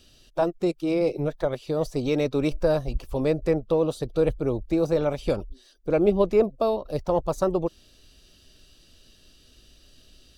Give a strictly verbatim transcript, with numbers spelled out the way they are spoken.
importante que nuestra región se llene de turistas y que fomenten todos los sectores productivos de la región. Pero al mismo tiempo estamos pasando por